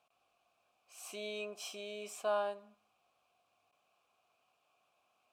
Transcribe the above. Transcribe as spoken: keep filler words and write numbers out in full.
星期三。